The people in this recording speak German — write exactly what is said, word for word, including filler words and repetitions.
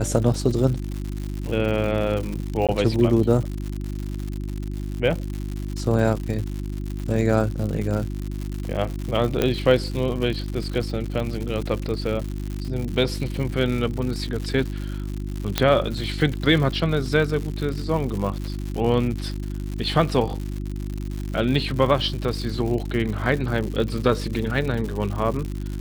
Was ist da noch so drin? Ähm, boah, weiß Cthulhu, ich nicht. Oder? Wer? So, ja, okay. Na egal, dann egal. Ja, also ich weiß nur, weil ich das gestern im Fernsehen gehört habe, dass er zu den besten fünf in der Bundesliga zählt. Und ja, also ich finde, Bremen hat schon eine sehr, sehr gute Saison gemacht. Und ich fand es auch äh, nicht überraschend, dass sie so hoch gegen Heidenheim, also dass sie gegen Heidenheim gewonnen haben.